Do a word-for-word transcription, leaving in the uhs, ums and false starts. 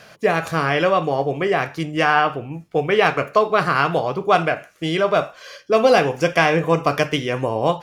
อยากหายแล้วอะหมอผมไม่อยากกินยาผมผมไม่อยากแบบต้องมาหาหมอทุกวันแบบนี้แล้วแบบแล้วเมื่อไหร่ผมจะกลายเป็นคนปกติอะหมอ